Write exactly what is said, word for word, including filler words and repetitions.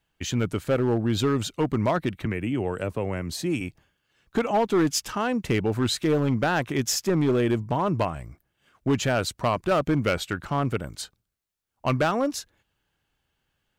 that the Federal Reserve's Open Market Committee, or F O M C, could alter its timetable for scaling back its stimulative bond buying, which has propped up investor confidence. On balance,